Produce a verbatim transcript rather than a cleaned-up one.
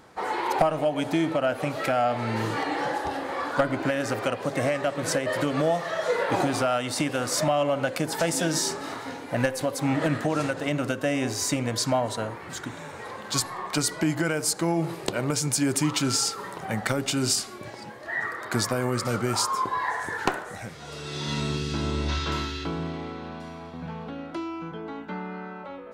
It's part of what we do, but I think um, rugby players have got to put their hand up and say to do it more, because uh, you see the smile on the kids' faces, and that's what's important at the end of the day, is seeing them smile, so it's good. Just, just be good at school and listen to your teachers and coaches, because they always know best.